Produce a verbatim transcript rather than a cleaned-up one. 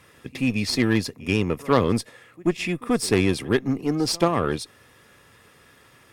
the T V series Game of Thrones, which you could say is written in the stars.